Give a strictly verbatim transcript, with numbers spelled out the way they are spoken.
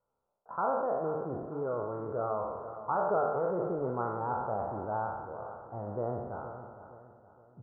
How does that make you feel when you go, I've got everything in my knapsack you've asked for, and then some?